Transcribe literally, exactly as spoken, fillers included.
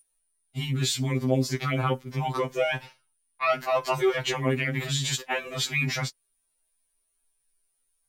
he was one of the ones that kind of helped with the hook up there. And I'll definitely have John on again because he's just endlessly interesting.